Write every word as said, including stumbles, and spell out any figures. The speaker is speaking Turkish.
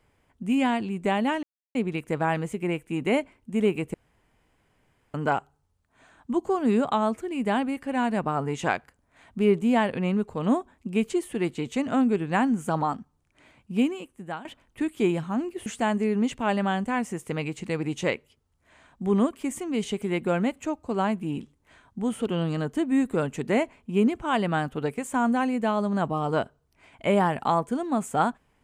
diğer liderlerle birlikte vermesi gerektiği de dile getirildi. Bu konuyu altı lider bir karara bağlayacak. Bir diğer önemli konu geçiş süreci için öngörülen zaman. Yeni iktidar Türkiye'yi hangi güçlendirilmiş parlamenter sisteme geçirebilecek? Bunu kesin bir şekilde görmek çok kolay değil. Bu sorunun yanıtı büyük ölçüde yeni parlamentodaki sandalye dağılımına bağlı. Eğer altılı masa